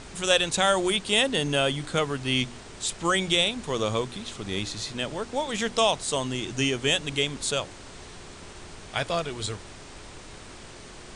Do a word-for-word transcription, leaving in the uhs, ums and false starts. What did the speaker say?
For that entire weekend, and uh, you covered the spring game for the Hokies for the A C C Network. What was your thoughts on the, the event and the game itself? I thought it was a